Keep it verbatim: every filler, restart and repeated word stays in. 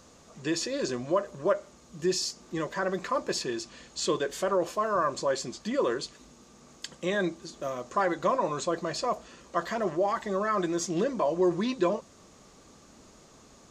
this is and what, what this, you know, kind of encompasses, so that federal firearms license dealers and uh, private gun owners like myself are kind of walking around in this limbo where we don't